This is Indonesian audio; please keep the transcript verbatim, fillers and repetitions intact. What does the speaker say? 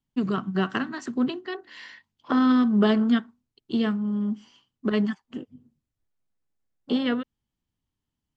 Juga enggak, karena nasi kuning kan, eee, banyak yang banyak ju iya, bet